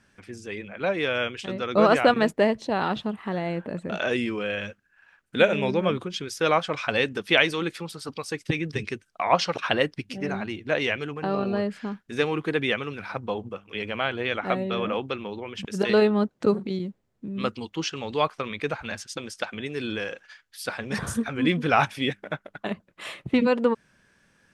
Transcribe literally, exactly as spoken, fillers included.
مفيش زينا، لا يا مش أيوة. هو للدرجه دي يا اصلا ما عمو. استاهلش عشر حلقات اساسا. ايوه. لا زي الموضوع ما الفل. بيكونش مستاهل عشر حلقات، ده في عايز اقول لك في مسلسلات مصريه كتير جدا كده عشر حلقات بالكتير ايوه. عليه، لا يعملوا اه منه. والله صح. زي ما بيقولوا كده بيعملوا من الحبه قبه، يا جماعه اللي هي لا حبه ولا ايوه. قبه، الموضوع مش يفضلوا مستاهل. يمطوا فيه. ما مم. تمطوش الموضوع اكتر من كده، احنا اساسا مستحملين ال مستحملين مستحملين بالعافيه. في برضه